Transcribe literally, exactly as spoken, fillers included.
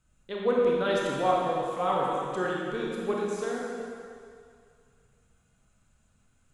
It wouldn't be nice to walk around the flowers with dirty boots, would it, sir?